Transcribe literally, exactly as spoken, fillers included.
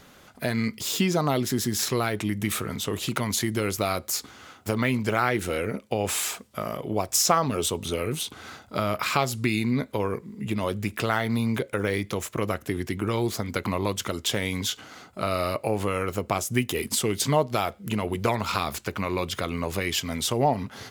And his analysis is slightly different. So he considers that the main driver of uh, what Summers observes uh, has been, or, you know, a declining rate of productivity growth and technological change uh, over the past decade. So it's not that, you know, we don't have technological innovation and so on,